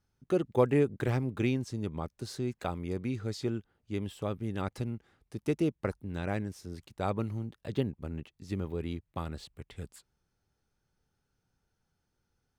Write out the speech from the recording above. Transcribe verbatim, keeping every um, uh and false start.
کٔر گۅڈٕ گریہم گرین سٕندِ مدتہٕ سۭتۍ کامیٲبی حٲصِل ییمۍ سوامی ناتھن تہٕ تتے پرِتھ نارائنن سٕنزن کتابن ہُند ایجنٹ بننٕچ ذمہٕ وٲری پانس پٮ۪ٹھ ہیژ۔